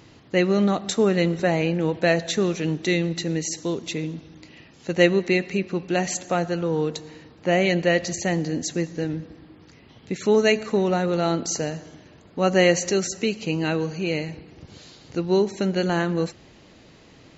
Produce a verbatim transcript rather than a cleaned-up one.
They will not toil in vain or bear children doomed to misfortune, for they will be a people blessed by the Lord, they and their descendants with them. Before they call, I will answer. While they are still speaking, I will hear. The wolf and the lamb will